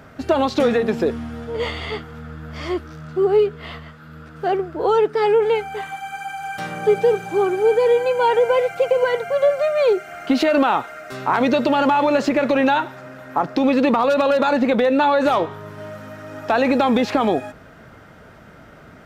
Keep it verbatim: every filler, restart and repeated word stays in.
নষ্ট হয়ে যাইতেছে। তুই তোর বোর কারণে তুই তোর গর্ভধারিণী মার বাড়ি থেকে বাইরে করে দিবি? কিসের মা? আমি তো তোমার মা বলে স্বীকার করি না। আর তুমি যদি ভালোই ভালোই বাড়ি থেকে বের না হয়ে যাও তাহলে কিন্তু আমি বিষ খামো।